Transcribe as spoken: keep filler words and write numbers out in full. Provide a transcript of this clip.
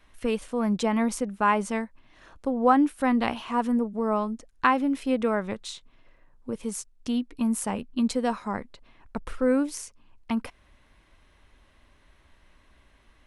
faithful and generous advisor, the one friend I have in the world, Ivan Fyodorovich, with his deep insight into the heart, approves and